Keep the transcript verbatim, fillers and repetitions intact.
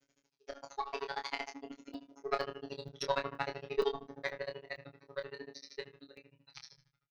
The choir has been frequently joined by Leo Brennan and the Brennan siblings.